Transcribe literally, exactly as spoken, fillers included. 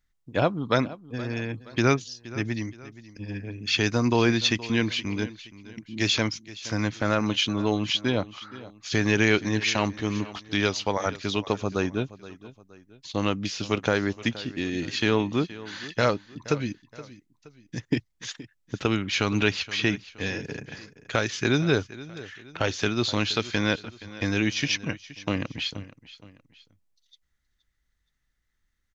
Ya abi ben eee, biraz ne bileyim eee, şeyden dolayı da çekiniyorum şimdi. Geçen sene Fener maçında da olmuştu ya. Fener'e yenip şampiyonluk kutlayacağız falan. Herkes o kafadaydı. Sonra bir sıfır kaybettik. Eee, şey oldu. Ya tabii e, tabii şu an rakip şey eee Kayseri de Kayseri de sonuçta Fener Fener'e üç üç mü oynamıştı?